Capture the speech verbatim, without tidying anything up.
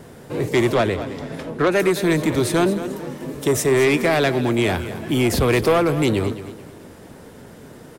espirituales. Rotary es una institución que se dedica a la comunidad y sobre todo a los niños.